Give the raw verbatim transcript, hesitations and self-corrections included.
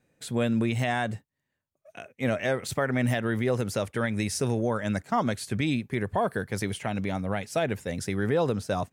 when we had, uh, you know, Spider-Man had revealed himself during the Civil War in the comics to be Peter Parker because he was trying to be on the right side of things. He revealed himself.